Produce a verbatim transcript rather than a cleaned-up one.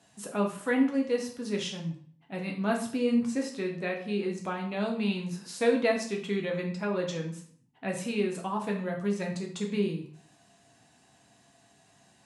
of friendly disposition, and it must be insisted that he is by no means so destitute of intelligence as he is often represented to be.